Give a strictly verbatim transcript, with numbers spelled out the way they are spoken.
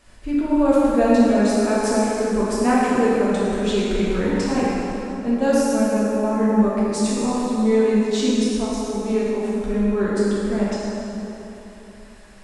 People who have begun to notice the outside of the books naturally come to appreciate paper and type, and thus learn that the modern book is too often merely the cheapest possible vehicle for putting words into print.